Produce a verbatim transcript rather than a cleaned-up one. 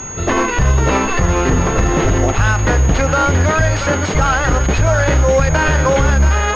What happened to the grace and style of touring way back when?